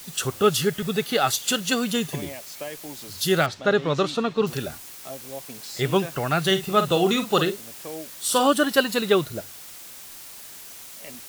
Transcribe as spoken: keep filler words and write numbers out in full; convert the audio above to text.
छोट झीटी को देखि आश्चर्य हो जाइथिली जे रास्तार प्रदर्शन करुथिला एवं टणा जाइथिबा दौड़ी उपरे सहजरे चली चली जाउथिला।